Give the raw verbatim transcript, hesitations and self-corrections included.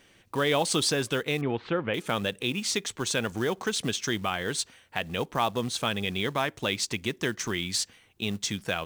Gray also says their annual survey found that eighty-six percent of real Christmas tree buyers had no problems finding a nearby place to get their trees in two thousand